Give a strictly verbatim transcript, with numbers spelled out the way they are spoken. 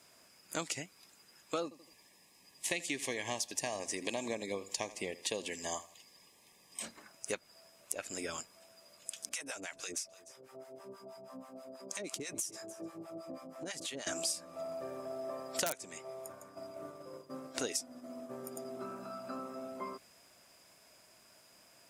Okay. Well, thank you for your hospitality, but I'm going to go talk to your children now. Yep, definitely going. Get down there, please. Hey, kids. Nice jams. Talk to me. Please.